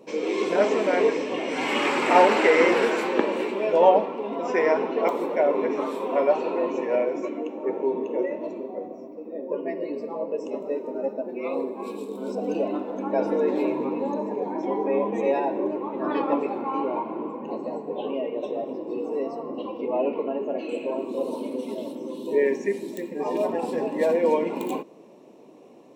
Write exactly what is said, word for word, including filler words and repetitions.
nacionales, aunque ellos no sean aplicables a las universidades públicas de nuestro país. Actualmente, yo sé como presidente del CONARE también no sabía en caso de que la educación sea finalmente afectiva hacia la economía y hacia los estudios de eso, llevar al CONARE para que lo tomen todas las universidades. Eh, sí, sí, precisamente el día de hoy